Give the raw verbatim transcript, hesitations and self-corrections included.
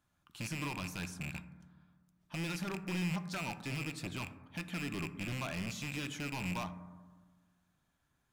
기습으로 발사했습니다. 한미가 새로 꾸린 확장 억제 협의체죠. 핵협의 그룹 이른바 엔씨지의 출범과